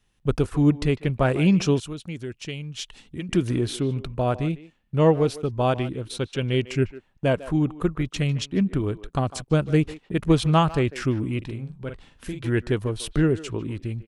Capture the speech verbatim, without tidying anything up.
But the food taken by angels was neither changed into the assumed body, nor was the body of such a nature that food could be changed into it. Consequently, it was not a true eating, but figurative of spiritual eating.